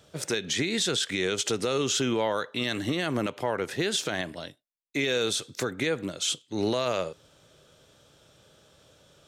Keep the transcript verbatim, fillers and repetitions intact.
that Jesus gives to those who are in him and a part of his family is forgiveness, love.